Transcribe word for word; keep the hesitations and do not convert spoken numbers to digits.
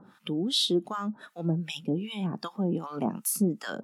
读时光，我们每个月啊都会有两次的